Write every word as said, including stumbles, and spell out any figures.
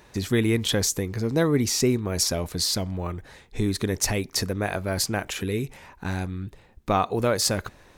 It's really interesting because I've never really seen myself as someone who's going to take to the metaverse naturally. Um, but although it's circum-